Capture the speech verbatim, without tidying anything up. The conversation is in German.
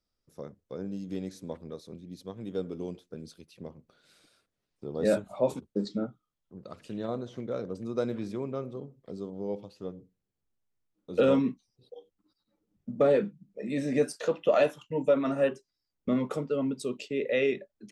Fall. Weil die wenigsten machen das. Und die, die es machen, die werden belohnt, wenn die es richtig machen. So, weißt ja, du? Hoffentlich, ne? Mit achtzehn Jahren ist schon geil. Was sind so deine Visionen dann so? Also worauf hast du dann? Also ähm, bei jetzt Krypto einfach nur, weil man halt, man kommt immer mit so, okay, ey,